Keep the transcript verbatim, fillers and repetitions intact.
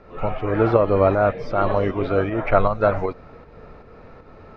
کنترل زاد و ولد، سرمایه گذاری کلان در حوزه